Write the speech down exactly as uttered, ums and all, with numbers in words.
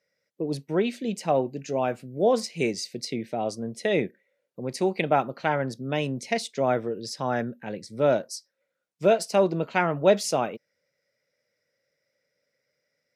but was briefly told the drive was his for two thousand two. And we're talking about McLaren's main test driver at the time, Alex Wurz. Wurz told the McLaren website